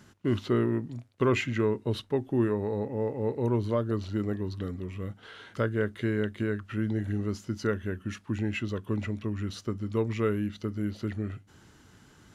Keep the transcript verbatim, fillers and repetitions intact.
Chcę prosić o, o spokój, o, o, o rozwagę z jednego względu, że tak jak, jak, jak przy innych inwestycjach, jak już później się zakończą, to już jest wtedy dobrze i wtedy jesteśmy